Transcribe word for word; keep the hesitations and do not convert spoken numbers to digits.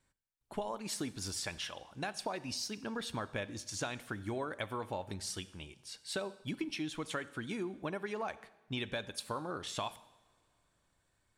Quality sleep is essential, and that's why the Sleep Number Smart Bed is designed for your ever-evolving sleep needs. So you can choose what's right for you whenever you like. Need a bed that's firmer or soft?